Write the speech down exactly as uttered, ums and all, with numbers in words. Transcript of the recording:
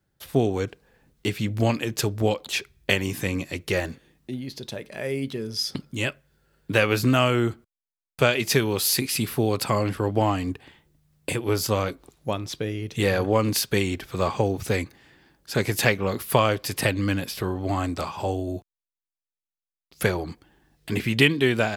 forward if you wanted to watch anything again. It used to take ages. Yep. There was no thirty-two or sixty-four times rewind. It was like... One speed. Yeah, one speed for the whole thing. So it could take like five to ten minutes to rewind the whole film. And if you didn't do that